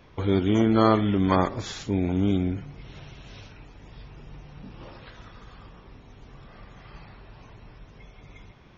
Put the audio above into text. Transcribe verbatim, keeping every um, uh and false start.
الطاهرين المعصومين